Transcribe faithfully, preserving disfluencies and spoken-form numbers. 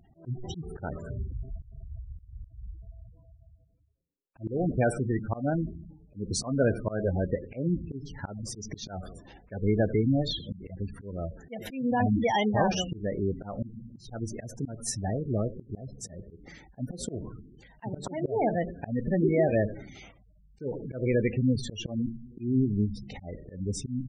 Wichtigkeit. Hallo und herzlich willkommen. Eine besondere Freude heute. Endlich haben Sie es geschafft. Gabriela Benesch und Erich Furrer. Ja, vielen Dank für die Einladung. Schauspieler-Ehepaar. Und ich habe das erste Mal zwei Leute gleichzeitig. Ein Versuch. Eine Premiere. Eine Premiere. So, Gabriela, wir kennen uns ja schon Ewigkeiten. Wir sind